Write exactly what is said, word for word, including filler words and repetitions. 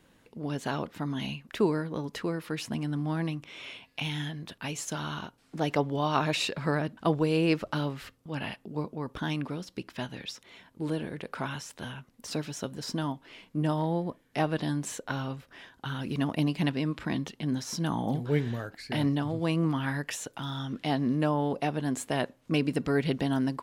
was out for my tour, little tour first thing in the morning, and I saw like a wash or a, a wave of what I, were, were pine grosbeak feathers littered across the surface of the snow. No evidence of, uh, you know, any kind of imprint in the snow. Wing marks. Yeah. And no wing marks, um, and no evidence that maybe the bird had been on the